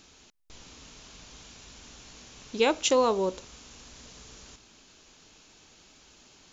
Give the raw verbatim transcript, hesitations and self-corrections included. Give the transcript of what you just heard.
я пчеловод